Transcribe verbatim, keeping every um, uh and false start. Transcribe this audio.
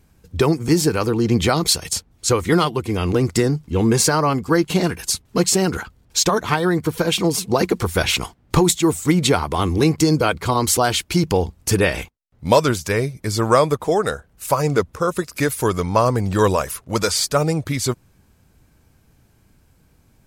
don't visit other leading job sites. So if you're not looking on LinkedIn, you'll miss out on great candidates like Sandra. Start hiring professionals like a professional. Post your free job on linkedin dot com slash people today. Mother's Day is around the corner. Find the perfect gift for the mom in your life with a stunning piece of